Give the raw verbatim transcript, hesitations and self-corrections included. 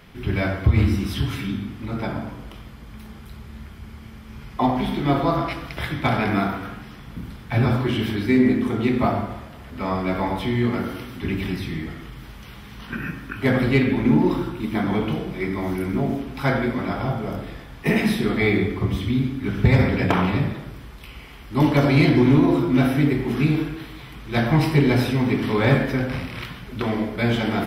de la poésie soufie notamment. En plus de m'avoir pris par la main, alors que je faisais mes premiers pas dans l'aventure de l'écriture. Gabriel Bounour, qui est un breton et dont le nom traduit en arabe serait comme suit, le père de la lumière. Donc Gabriel Bounour m'a fait découvrir la constellation des poètes dont Benjamin